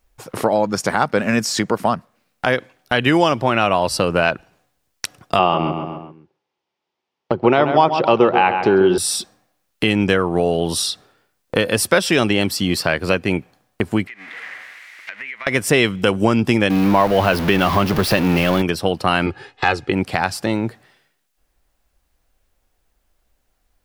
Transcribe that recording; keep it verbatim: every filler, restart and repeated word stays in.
for all of this to happen, and it's super fun. I, I do want to point out also that, um, like when, when I watch, watch other actors in their roles, especially on the M C U side, because I think if we can, I think if I could say the one thing that Marvel has been one hundred percent nailing this whole time has been casting.